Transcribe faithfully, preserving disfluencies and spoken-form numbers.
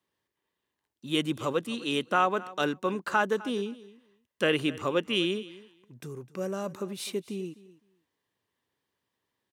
यदि भवती एतावत् अल्पं खादति तर्हि भवती दुर्बला भविष्यति।